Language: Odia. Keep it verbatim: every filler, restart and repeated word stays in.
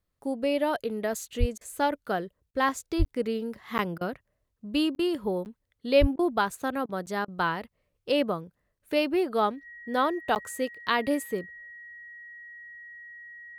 Kuber industries circle plastic ring hanger, BB home ଲେମ୍ବୁ ବାସନମଜା ବାର୍ ଏବଂ ଫେଭିଗମ୍ ନନ୍-ଟକ୍ସିକ୍ ଆଢେସିଭ୍